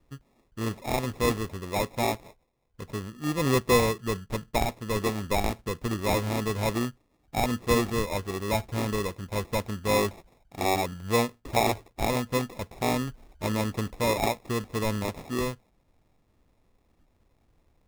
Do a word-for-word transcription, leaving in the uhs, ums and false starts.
is advantageous to the White Sox, because even with the, the boxes that are going back, they're pretty right-handed heavy. Adam Frazier, as a left-hander that can play second base, uh, won't cost, I don't think, a ton, and then can play outfield for them next year.